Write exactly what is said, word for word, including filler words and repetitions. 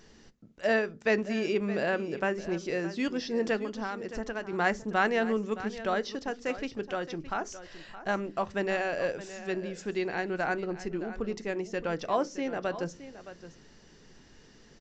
äh, wenn sie eben, ähm, weiß ich nicht, äh, syrischen Hintergrund haben et cetera. Die meisten waren ja nun wirklich Deutsche tatsächlich mit deutschem Pass, ähm, auch wenn, er, äh, wenn die für den einen oder anderen C D U-Politiker nicht sehr deutsch aussehen, aber das